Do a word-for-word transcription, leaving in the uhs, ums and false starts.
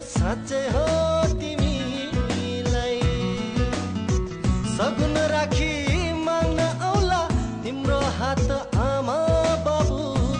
साँच्चै हो तिमीलाई सगुन राखी माग्न औला तिम्रो हात आमा बाबु